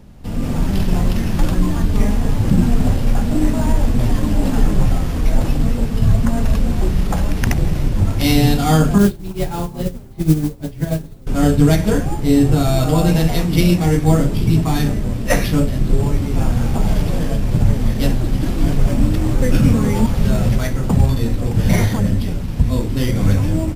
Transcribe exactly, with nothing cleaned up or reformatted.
And our first media outlet to address our director is uh, no other than M J, my reporter of C five Action and Yes. The microphone is over there. Oh, there you go, right there.